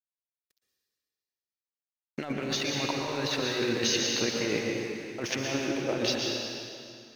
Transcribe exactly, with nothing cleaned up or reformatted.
No, pero sí que me acuerdo de eso del desierto, de que al final, vale,